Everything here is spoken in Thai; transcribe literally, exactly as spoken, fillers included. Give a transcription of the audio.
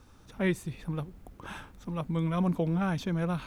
ใช่สิสำหรับสำหรับมึงแล้วมันคงง่ายใช่ไหมล่ะ